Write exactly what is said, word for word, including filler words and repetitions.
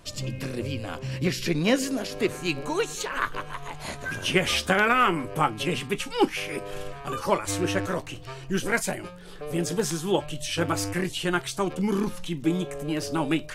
I drwina. Jeszcze nie znasz ty figusia? Gdzież ta lampa? Gdzieś być musi. Ale hola, słyszę kroki. Już wracają. Więc bez zwłoki trzeba skryć się na kształt mrówki, by nikt nie znał mej